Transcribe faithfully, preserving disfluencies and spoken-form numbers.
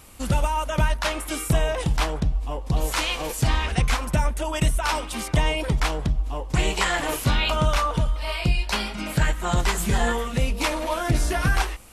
Know all the right things to say. Oh, oh, oh, oh, oh. When it comes down to it, it's all just game. Oh, oh, we gotta fight, oh, baby. Fight for this love.